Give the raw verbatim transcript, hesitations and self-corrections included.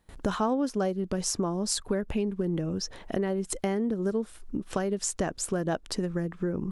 The hall was lighted by small, square-paned windows, and at its end a little f- flight of steps led up to the red room.